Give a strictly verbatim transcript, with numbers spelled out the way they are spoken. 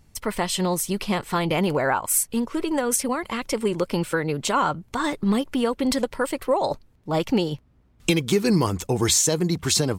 Professionals you can't find anywhere else, including those who aren't actively looking for a new job, but might be open to the perfect role, like me. In a given month, over seventy percent of